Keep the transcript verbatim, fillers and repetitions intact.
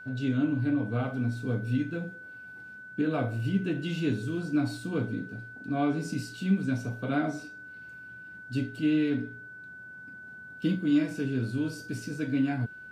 de ano renovado na sua vida, pela vida de Jesus na sua vida. Nós insistimos nessa frase de que quem conhece a Jesus precisa ganhar